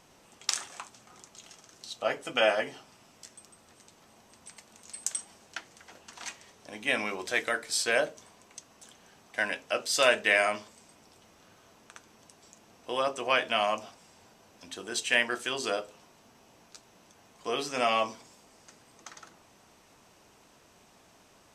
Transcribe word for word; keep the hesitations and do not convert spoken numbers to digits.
spike the bag, and again we will take our cassette, turn it upside down, pull out the white knob until this chamber fills up, close the knob,